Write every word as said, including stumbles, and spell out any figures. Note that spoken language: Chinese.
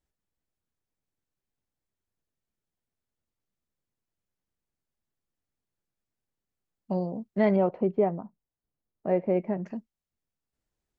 哦，那你有推荐吗？我也可以看看。